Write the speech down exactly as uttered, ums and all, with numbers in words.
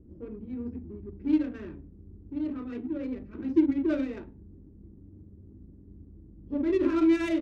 คนที่รู้สึกดีคือพี่ต่างหากพี่ทำอะไรที่ตัวเองอยากทำในชีวิตเลยอ่ะผมไม่ได้ทำไง